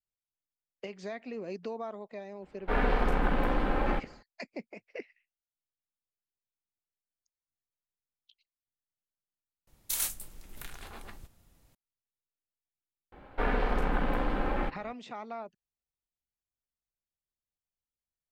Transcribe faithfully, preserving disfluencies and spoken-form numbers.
Exactly exactly भाई, दो बार होके आया हूँ फिर भी नहीं पता। धर्मशाला।